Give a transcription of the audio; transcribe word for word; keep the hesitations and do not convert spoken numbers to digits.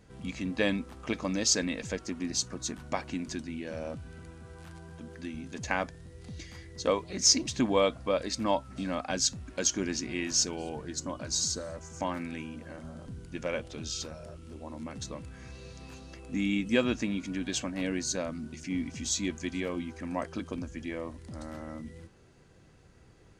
you can then click on this and it effectively just puts it back into the, uh, the, the, the tab. So it seems to work, but it's not, you know, as as good as it is, or it's not as uh, finely uh, developed as uh, the one on Maxdon. The the other thing you can do this one here is um, if you if you see a video, you can right click on the video, um,